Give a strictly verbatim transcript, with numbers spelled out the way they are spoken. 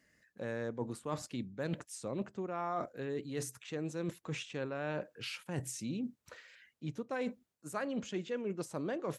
Bogusławskiej Bengtsson, która jest księdzem w kościele Szwecji. I tutaj, zanim przejdziemy już do samego